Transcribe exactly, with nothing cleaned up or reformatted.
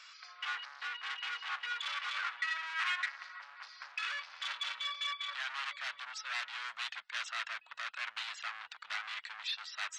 የአሜሪካ ድምጽ ራዲዮ በኢትዮጵያ ሰዓት አቆጣጠር በየሳምንቱ ቅዳሜ ከምሽቱ ሰዓት